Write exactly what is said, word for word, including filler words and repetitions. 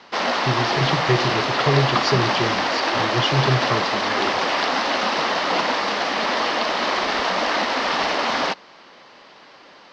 He was educated at the College of Saint James in Washington County, Maryland.